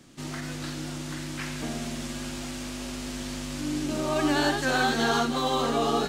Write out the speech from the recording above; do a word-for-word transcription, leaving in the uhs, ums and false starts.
Donata namoro